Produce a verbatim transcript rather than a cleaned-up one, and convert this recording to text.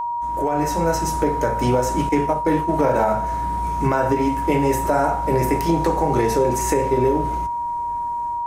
¿Cuáles son las expectativas y qué papel jugará Madrid en, esta, en este quinto congreso del C G L U?